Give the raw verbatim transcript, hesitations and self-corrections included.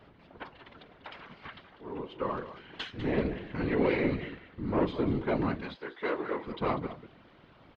where we'll start. And then on your wing, most of them come like this. They're covered over the top of it.